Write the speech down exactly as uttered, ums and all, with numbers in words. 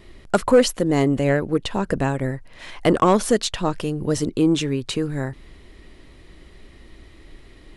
Of course the men there would talk about her, and all such talking was an injury to her.